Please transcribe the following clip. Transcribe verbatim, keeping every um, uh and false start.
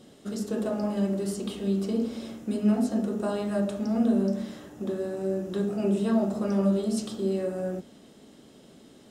On risque notamment les règles de sécurité, mais non, ça ne peut pas arriver à tout le monde de, de conduire en prenant le risque. Et, euh,